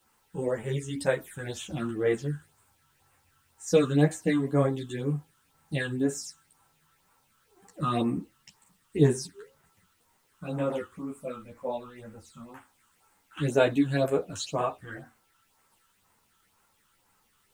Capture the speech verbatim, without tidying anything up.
or hazy type finish on the razor. So the next thing we're going to do, and this um, is another proof of the quality of the stove, is I do have a, a strop here.